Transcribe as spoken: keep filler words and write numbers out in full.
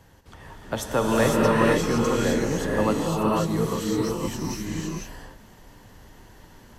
Estableix relacions prèvies a l'extracció dels seus pisos.